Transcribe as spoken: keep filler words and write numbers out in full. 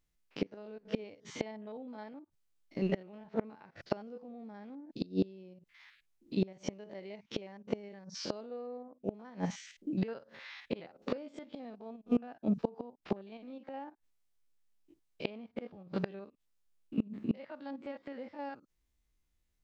que todo lo que sea no humano, de alguna forma actuando como humano y, y haciendo tareas que antes eran solo humanas. Yo, mira, puede ser que me ponga un poco polémica en este punto, pero deja plantearte, deja